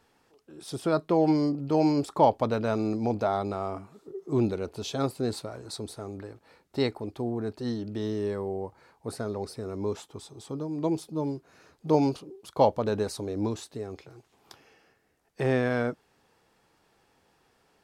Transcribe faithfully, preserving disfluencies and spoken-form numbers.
Så, så att de, de skapade den moderna underrättelsetjänsten i Sverige som sen blev T-kontoret, I B och, och sen långt senare Must. Och så så de, de, de, de skapade det som är Must egentligen. Eh,